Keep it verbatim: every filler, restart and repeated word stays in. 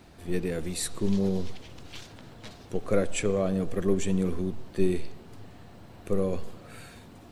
vědy a výzkumu, pokračování o prodloužení lhůty pro